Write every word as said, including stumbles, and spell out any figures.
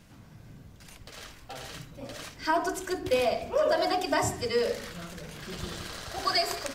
ハート作って片目だけ出してる、ここです。